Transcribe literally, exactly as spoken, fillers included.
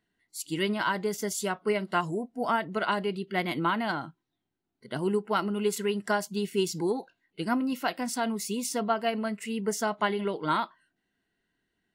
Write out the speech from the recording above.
Sekiranya ada sesiapa yang tahu Puat berada di planet mana. Terdahulu Puat menulis ringkas di Facebook dengan menyifatkan Sanusi sebagai Menteri Besar paling loklak